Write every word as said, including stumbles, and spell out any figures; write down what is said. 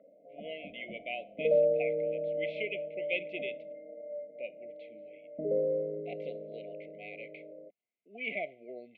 warned you about this apocalypse. We should have prevented it, but we're too late. That's a little dramatic. We have worms